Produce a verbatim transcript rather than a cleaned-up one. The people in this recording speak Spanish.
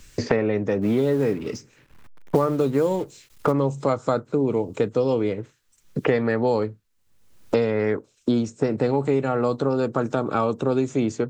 Excelente, diez de diez. Cuando yo, cuando fa- facturo, que todo bien, que me voy, eh, y se- tengo que ir al otro departamento, a otro edificio,